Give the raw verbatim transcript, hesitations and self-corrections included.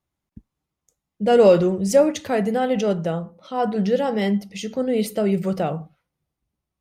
Dalgħodu żewġ kardinali ġodda ħadu l-ġurament biex ikunu jistgħu jivvotaw.